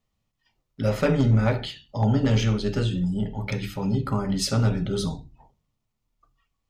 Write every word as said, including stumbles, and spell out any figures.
La famille Mack a emménagé aux États-Unis, en Californie quand Allison avait deux ans.